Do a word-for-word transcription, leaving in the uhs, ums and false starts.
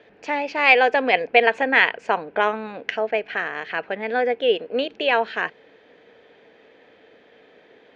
ใช่ ๆ เราจะเหมือนเป็นลักษณะส่องกล้องเข้าไปผ่าอะค่ะ เพราะฉะนั้นเราจะกรีดนิดเดียวค่ะ